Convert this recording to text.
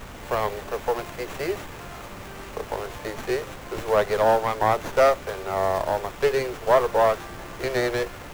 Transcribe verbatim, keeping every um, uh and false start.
from Performance P Cs. Performance P C. This is where I get all my mod stuff and uh, all my fittings, water blocks, you name it.